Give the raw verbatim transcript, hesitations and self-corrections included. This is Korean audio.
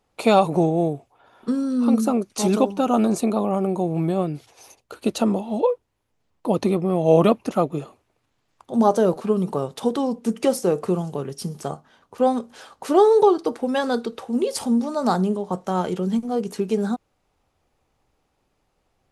하고 음 항상 맞아. 즐겁다라는 생각을 하는 거 보면 그게 참 어, 어떻게 보면 어렵더라고요. 어, 맞아요. 그러니까요. 저도 느꼈어요. 그런 거를 진짜. 그런, 그런 걸 또 보면은 또 돈이 전부는 아닌 것 같다. 이런 생각이 들기는